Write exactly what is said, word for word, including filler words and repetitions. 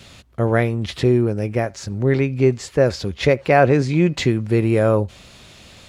arranged too, and they got some really good stuff. So check out his YouTube video.